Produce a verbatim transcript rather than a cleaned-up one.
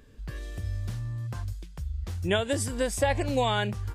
No, this is the second one.